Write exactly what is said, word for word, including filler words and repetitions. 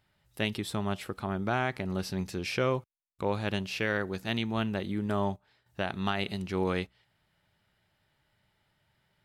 Thank you so much for coming back and listening to the show. Go ahead and share it with anyone that you know that might enjoy